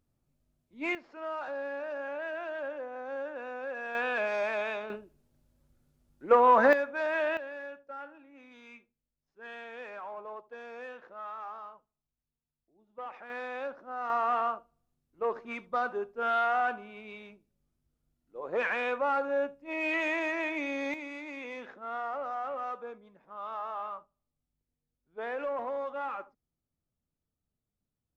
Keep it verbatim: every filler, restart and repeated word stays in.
İsrail lohe betali se'olotecha uzbahecha lo chibadtani lo he'evadticha bemincha velo